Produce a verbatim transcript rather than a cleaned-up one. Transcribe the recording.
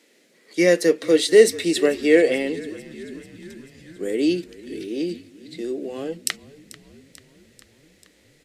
You have to push this piece right here and ready, three, two, one.